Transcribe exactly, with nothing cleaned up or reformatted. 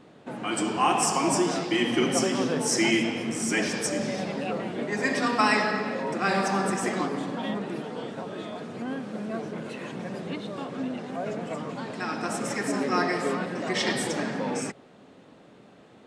Also A zwanzig, B vierzig, C sechzig. Wir sind schon bei dreiundzwanzig Sekunden. Klar, das ist jetzt eine Frage, die geschätzt werden muss.